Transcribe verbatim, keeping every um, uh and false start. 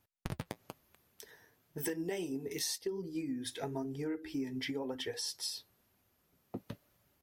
The name is still used among European geologists.